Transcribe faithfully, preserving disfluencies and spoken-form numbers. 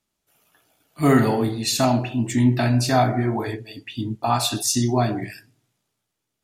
二楼以上平均单价约为每坪八十七万元。